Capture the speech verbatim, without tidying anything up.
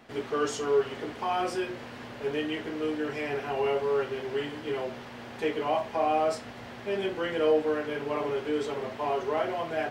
the cursor, you can pause it, and then you can move your hand however, and then re, you know, take it off pause, and then bring it over, and then what I'm going to do is I'm going to pause right on that